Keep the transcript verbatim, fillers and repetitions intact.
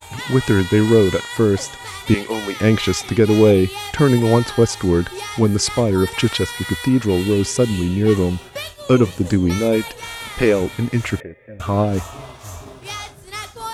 Whither they rode at first, being only anxious to get away, turning once westward, when the spire of Chichester Cathedral rose suddenly near them, out of the dewy night, pale and intricate and high.